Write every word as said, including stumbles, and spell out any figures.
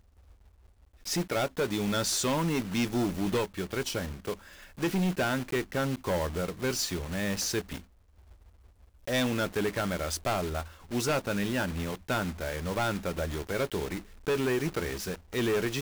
Si tratta di una Sony B V W trecento, definita anche camcorder versione S P. È una telecamera a spalla usata negli anni ottanta e novanta dagli operatori per le riprese e le registrazioni